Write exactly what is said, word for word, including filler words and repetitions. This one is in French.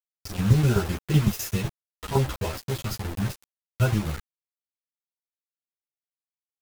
dix moulin des Pélissey, trente-trois, cent soixante-dix, Gradignan.